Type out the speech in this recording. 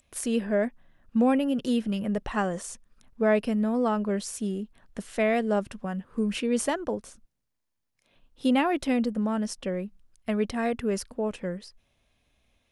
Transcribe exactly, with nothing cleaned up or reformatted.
see her morning and evening in the palace, where I can no longer see the fair loved one whom she resembles." He now returned to the monastery, and retired to his quarters.